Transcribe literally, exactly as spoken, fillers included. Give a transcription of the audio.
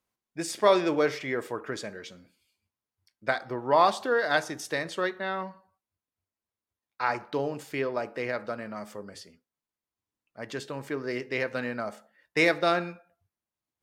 this is probably the worst year for Chris Henderson. That the roster as it stands right now, I don't feel like they have done enough for Messi. I just don't feel they, they have done enough. They have done